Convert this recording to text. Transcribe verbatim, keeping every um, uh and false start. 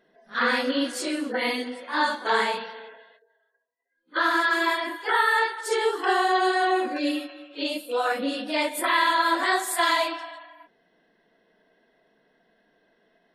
I need to rent a bike. I've got to hurry before he gets out of sight.